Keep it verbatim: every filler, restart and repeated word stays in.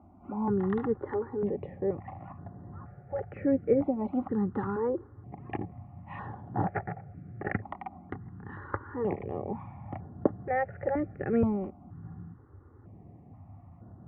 Mom, you need to tell him the truth. What truth is it? That he's gonna die? I don't know. Max, can I, I mean...